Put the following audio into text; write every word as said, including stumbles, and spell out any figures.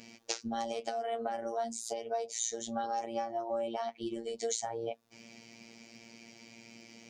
Maleta horren barruan zerbait susmagarria dagoela iruditu zaie.